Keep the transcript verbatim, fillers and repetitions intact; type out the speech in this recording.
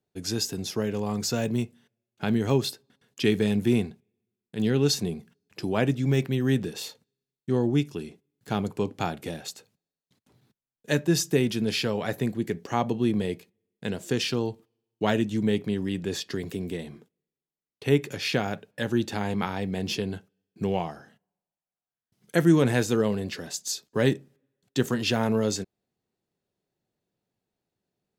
existence right alongside me. I'm your host, Jay Van Veen, and you're listening to Why Did You Make Me Read This?, your weekly comic book podcast. At this stage in the show, I think we could probably make an official Why Did You Make Me Read This drinking game. Take a shot every time I mention noir. Everyone has their own interests, right? Different genres and